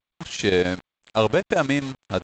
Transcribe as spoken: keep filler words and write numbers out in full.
שהרבה פעמים